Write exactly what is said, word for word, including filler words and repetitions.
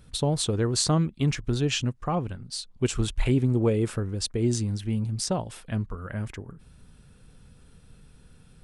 Also, there was some interposition of Providence, which was paving the way for Vespasian's being himself emperor afterward.